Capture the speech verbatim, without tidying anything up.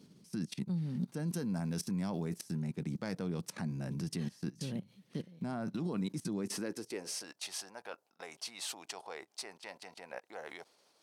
事情。嗯，真正难的是你要维持每个礼拜都有产能这件事情。对对。那如果你一直维持在这件事，其实那个累计数就会渐渐渐渐的越来越